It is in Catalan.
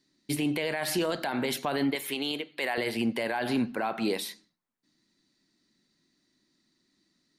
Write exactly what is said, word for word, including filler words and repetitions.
Les línies d'integració també es poden definir per a les integrals impròpies.